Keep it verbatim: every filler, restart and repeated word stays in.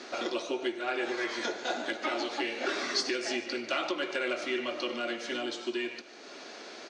la Coppa Italia direi che è il caso che stia zitto. Intanto mettere la firma a tornare in finale scudetto.